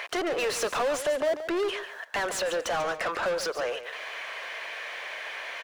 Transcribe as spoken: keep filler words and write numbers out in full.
Didn't you suppose they would be? Answered Adela composedly.